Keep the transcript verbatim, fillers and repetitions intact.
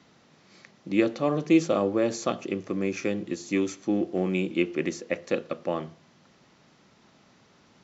The authorities are aware such information is useful only if it is acted upon.